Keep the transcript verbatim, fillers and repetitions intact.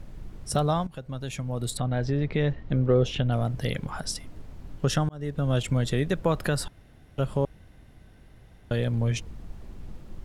سلام خدمت شما دوستان عزیزی که امروز شنونده ما هستیم. خوش آمدید به مجموعه جدید پادکست خود مجد